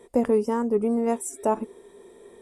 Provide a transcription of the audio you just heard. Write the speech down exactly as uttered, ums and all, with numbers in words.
péruvien de l'Universitario.